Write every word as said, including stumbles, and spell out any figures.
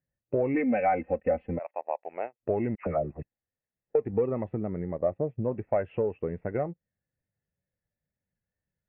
Πολύ μεγάλη φωτιά σήμερα θα θα πούμε. Πολύ μεγάλη φωτιά. Ό,τι μπορείτε να μας στείλετε τα μηνύματά σας. Notify Show στο Instagram.